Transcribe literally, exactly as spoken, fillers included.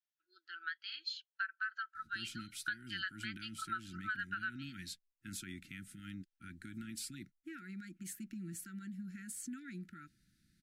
Del mateix, per part del proveïdor, en què l'admeti com a forma de pagament. And so you can't find a good night's sleep. Yeah, or you might be sleeping with someone who has snoring problems.